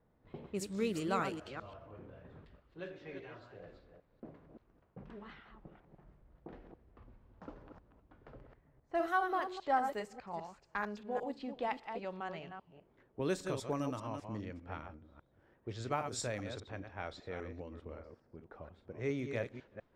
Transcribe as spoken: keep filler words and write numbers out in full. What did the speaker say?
It's really light. Let me show you downstairs. Wow. So how much does this cost, and what would you get for your money? Well, this costs one and a half million pounds, which is about the same as a penthouse here in Wandsworth would cost. But here you get